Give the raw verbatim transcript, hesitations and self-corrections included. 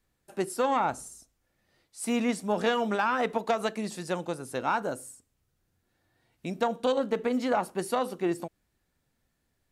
pessoas, se eles morreram lá, é por causa que eles fizeram coisas erradas? Então, tudo depende das pessoas o que eles estão